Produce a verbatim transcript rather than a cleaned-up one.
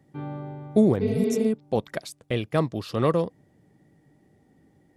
U M H Podcast, el campus sonoro